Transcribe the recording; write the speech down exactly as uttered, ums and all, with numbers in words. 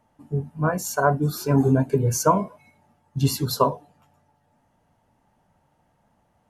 "O mais sábio sendo na criação?" disse o sol.